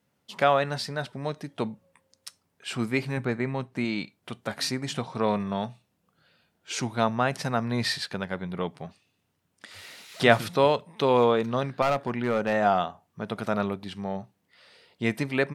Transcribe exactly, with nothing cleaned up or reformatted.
ο ένας είναι, ας πούμε, ότι το, σου δείχνει, παιδί μου, ότι το ταξίδι στο χρόνο σου γαμάει τις αναμνήσεις κατά κάποιον τρόπο. Και αυτό το ενώνει πάρα πολύ ωραία με τον καταναλωτισμό, γιατί βλέπουμε